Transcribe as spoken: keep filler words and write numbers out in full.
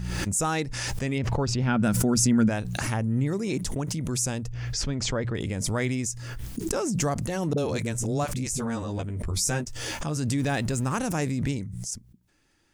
inside. Then, of course, you have that four-seamer that had nearly a twenty percent swing strike rate against righties. It does drop down, though, against lefties around eleven percent. How does it do that? It does not have I V B.